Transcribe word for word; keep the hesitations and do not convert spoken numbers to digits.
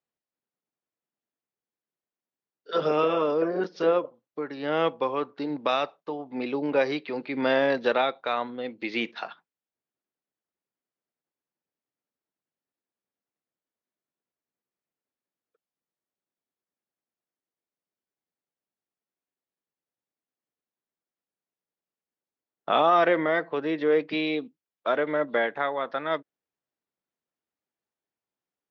हाँ, अरे सब बढ़िया। बहुत दिन बाद तो मिलूंगा ही क्योंकि मैं जरा काम में बिजी था। हाँ, अरे मैं खुद ही जो है कि अरे मैं बैठा हुआ था ना।